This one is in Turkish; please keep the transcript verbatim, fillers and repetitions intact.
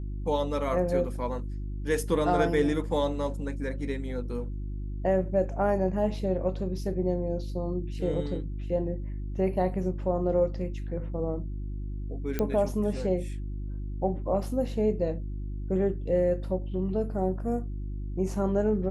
Puanlar artıyordu Evet. falan. Restoranlara belli bir Aynen. puanın altındakiler giremiyordu. Evet, aynen, her şey, otobüse binemiyorsun. Bir şey Hmm, otobüs yani, direkt herkesin puanları ortaya çıkıyor falan. o bölüm Çok de çok aslında şey, güzelmiş. o aslında şey de böyle, e, toplumda kanka, insanların